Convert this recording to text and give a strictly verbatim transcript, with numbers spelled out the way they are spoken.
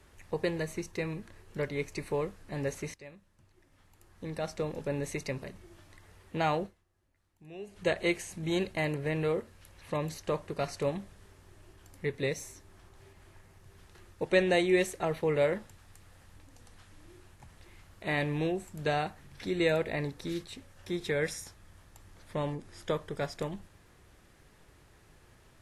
Open the system.ext file and the system. In custom, open the system file. Now move the X bin and vendor from stock to custom. Replace. Open the U S R folder and move the key layout and key features from stock to custom.